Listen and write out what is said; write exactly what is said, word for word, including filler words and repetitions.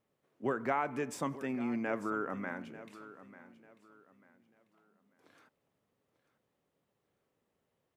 where God did something you never imagined.